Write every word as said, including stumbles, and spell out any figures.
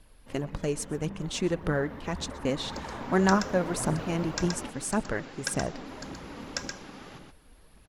in a place where they can shoot a bird, catch a fish, or knock over some handy beast for supper, he said.